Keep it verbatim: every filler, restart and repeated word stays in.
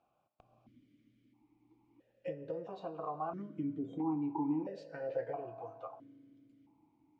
Entonces el romano empujó a Nicomedes a atacar el punto.